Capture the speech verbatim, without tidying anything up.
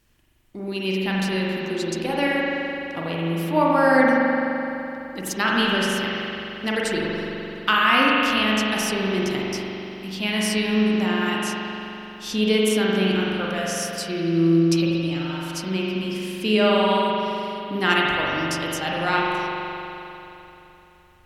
We need to come to a conclusion together, a way to move forward. It's not me versus him. Number two, I can't assume intent. I can't assume that he did something on purpose to tick me off, to make me feel not important, et cetera.